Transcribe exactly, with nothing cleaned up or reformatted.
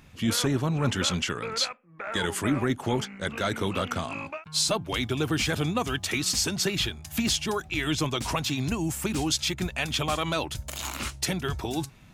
You save on renter's insurance. Get a free rate quote at geico dot com. Subway delivers yet another taste sensation. Feast your ears on the crunchy new Fritos Chicken Enchilada Melt. Tender pulled